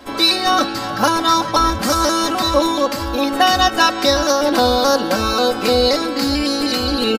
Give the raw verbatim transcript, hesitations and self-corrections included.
घरा पाखरो इंदर जा प्यार लगे।